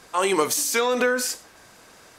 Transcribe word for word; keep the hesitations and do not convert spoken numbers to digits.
volume of cylinders.